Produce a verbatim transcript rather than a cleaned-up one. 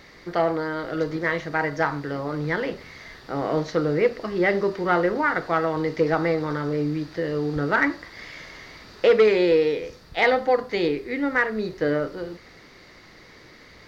Ton le dimanche par exemple on y allait, on se levait rien que pour aller voir, quand on était gamin on avait huit ou neuf ans, et bien elle portait une marmite